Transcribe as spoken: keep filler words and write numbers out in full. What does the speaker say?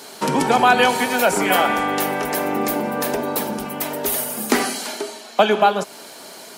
O camaleão que diz assim, ó. Olha o balanço.